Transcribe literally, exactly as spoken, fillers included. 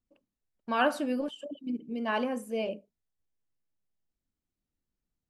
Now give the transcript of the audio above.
معرفش بيجيبوا الشغل من, من عليها ازاي.